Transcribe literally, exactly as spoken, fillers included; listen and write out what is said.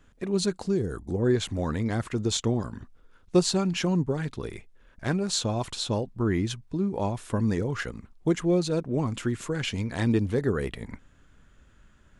It was a clear, glorious morning after the storm. The sun shone brightly, and a soft salt breeze blew off from the ocean, which was at once refreshing and invigorating.